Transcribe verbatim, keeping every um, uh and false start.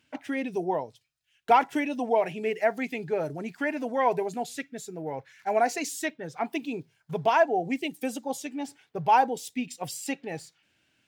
God created the world. God created the world and he made everything good. When he created the world, there was no sickness in the world. And when I say sickness, I'm thinking the Bible, we think physical sickness. The Bible speaks of sickness